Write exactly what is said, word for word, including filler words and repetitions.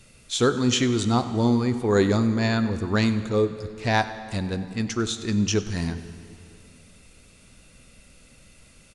Certainly she was not lonely for a young man with a raincoat, a cat, and an interest in Japan.